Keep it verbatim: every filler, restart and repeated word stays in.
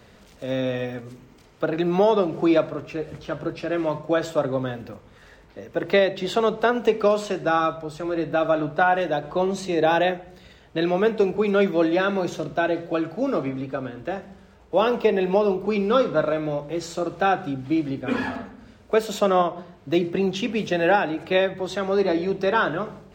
eh, per il modo in cui approcce- ci approcceremo a questo argomento, eh, perché ci sono tante cose da, possiamo dire, da valutare, da considerare nel momento in cui noi vogliamo esortare qualcuno biblicamente, o anche nel modo in cui noi verremo esortati biblicamente. Questi sono dei principi generali che, possiamo dire, aiuteranno